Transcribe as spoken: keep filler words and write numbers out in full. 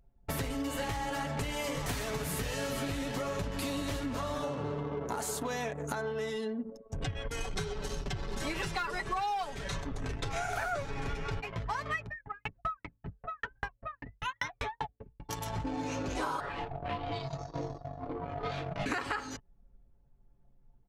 Things that I did, there was every broken bone. I swear I lived. You just got rickrolled. Oh my god.